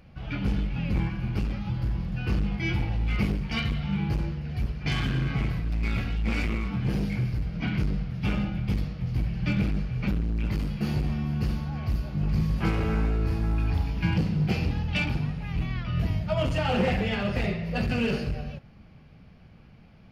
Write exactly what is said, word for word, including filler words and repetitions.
I want y'all to help me out, okay? Let's do this.